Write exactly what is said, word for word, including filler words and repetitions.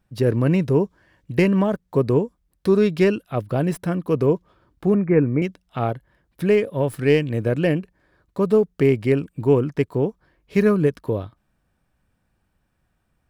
Germany ᱫᱚ Denmark ᱠᱚᱫᱚ ᱛᱩᱨᱩᱭᱜᱮᱞ, ᱟᱯᱷᱜᱟᱱᱤᱥᱛᱟᱱ ᱠᱚᱫᱚ ᱯᱩᱱᱜᱮᱞ ᱢᱤᱛ ᱟᱨ ᱯᱞᱮᱼᱚᱯᱷ ᱨᱮ ᱱᱮᱫᱟᱨᱞᱮᱱᱰ ᱠᱚᱫᱚ ᱯᱮᱜᱮᱞ ᱜᱳᱞ ᱛᱮᱠᱚ ᱦᱤᱨᱟᱹᱣ ᱞᱮᱫ ᱠᱚᱣᱟ ᱾